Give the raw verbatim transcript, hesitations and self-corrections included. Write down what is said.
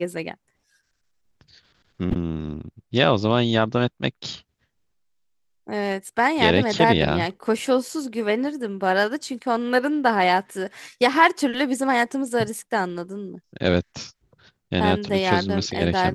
gezegen. Hmm. Ya o zaman yardım etmek Evet, ben yardım gerekir ederdim ya. yani koşulsuz güvenirdim bu arada çünkü onların da hayatı ya her türlü bizim hayatımız da riskte anladın mı? Evet. Yani her Ben de türlü yardım çözülmesi gereken. ederdim.